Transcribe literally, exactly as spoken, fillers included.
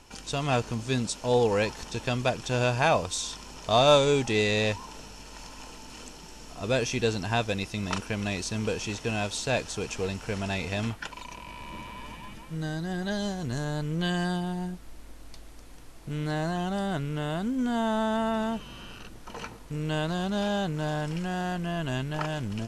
somehow convince Ulrich to come back to her house. Oh dear. I bet she doesn't have anything that incriminates him, but she's going to have sex, which will incriminate him. Na na na na na. Na na na na. Na na na na na na na na.